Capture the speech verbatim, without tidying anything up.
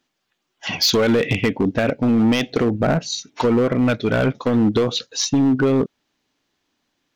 Suele ejecutar un Metro Bass color natural con dos single.